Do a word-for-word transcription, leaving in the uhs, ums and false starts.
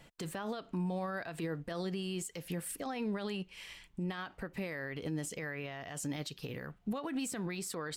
develop more of your abilities if you're feeling really not prepared in this area as an educator? What would be some resources